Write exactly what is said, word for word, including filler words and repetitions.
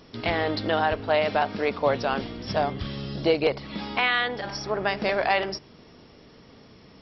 and know how to play about three chords on. So dig it. And this is one of my favorite items.